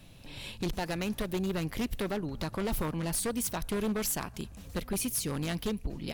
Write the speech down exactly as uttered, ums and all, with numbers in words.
Il pagamento avveniva in criptovaluta con la formula soddisfatti o rimborsati, perquisizioni anche in Puglia.